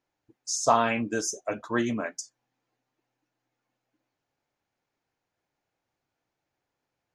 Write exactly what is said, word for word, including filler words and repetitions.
sign this agreement.